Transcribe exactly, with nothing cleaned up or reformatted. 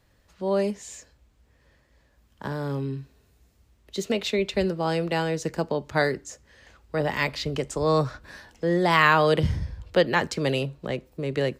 voice. Um, just make sure you turn the volume down. There's a couple of parts where the action gets a little loud, but not too many, like maybe like